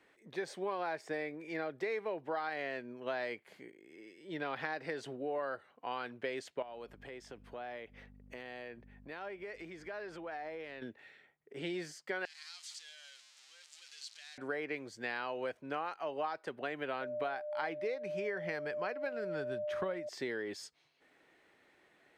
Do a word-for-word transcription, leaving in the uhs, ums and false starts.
Just one last thing, you know, Dave O'Brien, like, you know, had his war on baseball with the pace of play, and now he get he's got his way, and he's gonna have to live with his bad ratings now, with not a lot to blame it on. But I did hear him; it might have been in the Detroit series.